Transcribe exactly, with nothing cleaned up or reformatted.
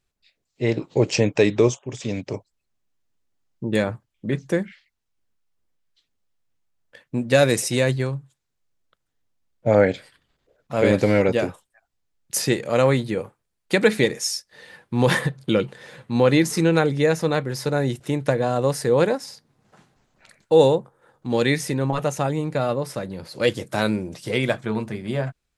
El ochenta y dos por ciento. Ya, ¿viste? Ya decía yo. A ver, A ver, pregúntame ahora tú. ya. Sí, ahora voy yo. ¿Qué prefieres? Mo- LOL. ¿Morir si no nalgueas a una persona distinta cada doce horas? ¿O morir si no matas a alguien cada dos años? Oye, que están heavy las preguntas hoy día.